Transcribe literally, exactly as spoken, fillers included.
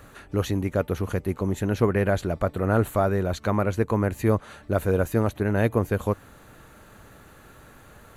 Los sindicatos U G T y Comisiones Obreras, la patronal FADE, las cámaras de comercio, la Federación Asturiana de Concejos